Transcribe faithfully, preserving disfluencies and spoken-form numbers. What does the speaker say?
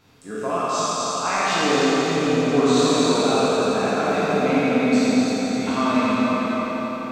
Your thoughts? I actually was thinking more so about it than that. I think the main reasons behind